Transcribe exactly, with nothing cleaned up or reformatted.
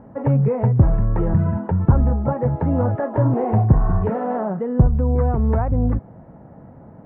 They get, yeah. I'm the baddest thing out of the mix. Yeah, they love the way I'm riding.